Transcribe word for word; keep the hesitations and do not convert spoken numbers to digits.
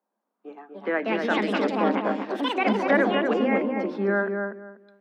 Yeah. Did I do something? Is that a weird to hear